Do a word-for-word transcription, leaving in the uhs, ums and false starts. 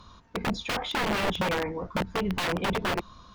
The construction and engineering were completed by an integrated